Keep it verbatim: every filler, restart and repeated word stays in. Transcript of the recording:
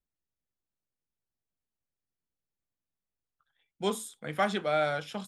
بص، ما ينفعش يبقى الشخص